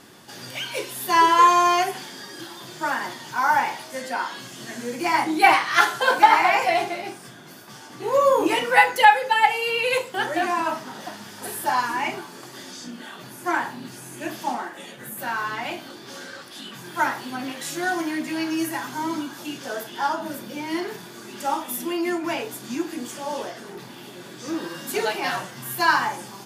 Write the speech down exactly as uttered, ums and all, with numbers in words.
Side, front. All right, good job. We're gonna do it again. Yeah. Okay. Woo. Get ripped, everybody. Here we go. Side, front. Good form. Side, front. You want to make sure when you're doing these at home, you keep those elbows in. Don't swing your weights. You control it. Ooh, two like count. That. Side.